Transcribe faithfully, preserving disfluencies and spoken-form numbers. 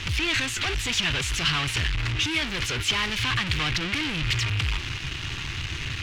Faires und sicheres Zuhause. Hier wird soziale Verantwortung gelebt.